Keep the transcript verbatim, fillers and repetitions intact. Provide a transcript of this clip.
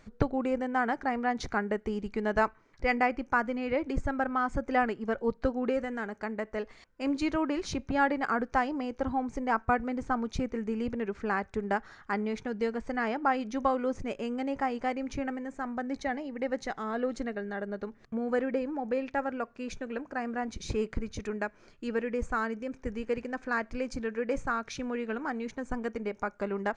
ഒത്തുകൂടിയതെന്നാണ് crime branch കണ്ടെത്തിയിരിക്കുന്നത്. രണ്ടായിരത്തി പതിനേഴ് ഡിസംബർ മാസത്തിലാണ് ഇവർ ഒത്തുകൂടിയതെന്നാണ് കണ്ടെത്തൽ. എം ജി റോഡിൽ ഷിപ്പ്യാർഡിന് അടുത്തായി മേത്തർ ഹോംസിന്റെ അപ്പാർട്ട്മെന്റ് സമുച്ചയത്തിൽ ദിലീപിനൊരു ഫ്ളാറ്റുണ്ട്. അന്വേഷണ ഉദ്യോഗസ്ഥനായ ബൈജു പൗലോസിനെ എങ്ങനെ കൈകാര്യം ചെയ്യണമെന്ന് സംബന്ധിച്ചാണ് ഇവിടെ വെച്ച് ആലോചനകൾ നടന്നതും. മൂവരുടെയും മൊബൈൽ ടവർ ലൊക്കേഷനുകളും ക്രൈംബ്രാഞ്ച് ശേഖരിച്ചിട്ടുണ്ട്. ഇവരുടെ സാന്നിധ്യം സ്ഥിരീകരിക്കുന്ന ഫ്ളാറ്റിലെ ചിലരുടെ സാക്ഷിമൊഴികളും അന്വേഷണ സംഘത്തിന്റെ പക്കലുണ്ട്.